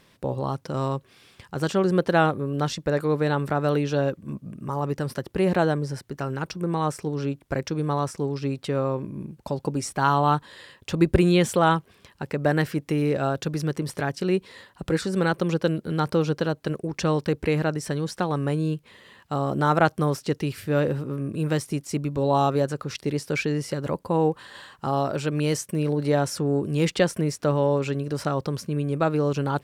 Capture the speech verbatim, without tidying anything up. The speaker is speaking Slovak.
pohľad. A začali sme teda, naši pedagógovia nám vraveli, že mala by tam stať priehrada, my sa spýtali, na čo by mala slúžiť, prečo by mala slúžiť, koľko by stála, čo by priniesla, aké benefity, čo by sme tým strátili. A prišli sme na, tom, že ten, na to, že teda ten účel tej priehrady sa neustále mení. Návratnosť tých investícií by bola viac ako štyristošesťdesiat rokov, že miestni ľudia sú nešťastní z toho, že nikto sa o tom s nimi nebavil, že na,